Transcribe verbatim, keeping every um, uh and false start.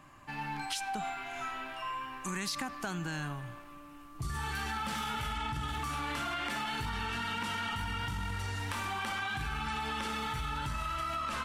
っと嬉しかったんだよ。